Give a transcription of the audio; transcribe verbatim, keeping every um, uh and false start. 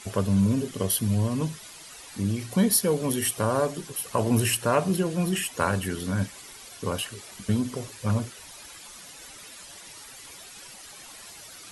Copa do Mundo, próximo ano, e conhecer alguns estados, alguns estados e alguns estádios, né? Eu acho bem importante.